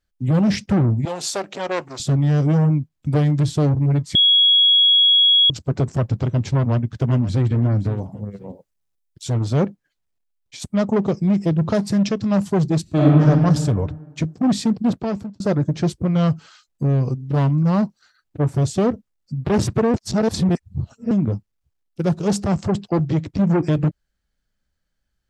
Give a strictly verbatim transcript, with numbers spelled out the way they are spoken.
Ionuș tu, e un Sărchian Robertson, e un de invers să urmăriți spătat foarte tare, cam ceva de câteva zeci de mii de cenzări. Și spune acolo că educația niciodată n-a fost despre lumea maselor, ci pur și simplu despre alfabetizare. Că ce spunea uh, doamna profesor despre țara lângă. Că dacă ăsta a fost obiectivul educației,